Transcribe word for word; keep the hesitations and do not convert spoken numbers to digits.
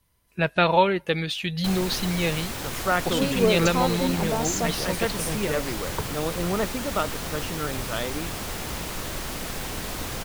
La parole est à Monsieur Dino Cinieri, pour soutenir l'amendement numéro huit cent quatre-vingt-quinze.